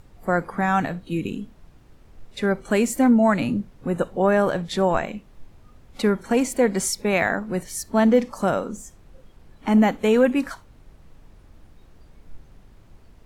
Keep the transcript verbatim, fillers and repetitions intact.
for a crown of beauty, to replace their mourning with the oil of joy, to replace their despair with splendid clothes, and that they would be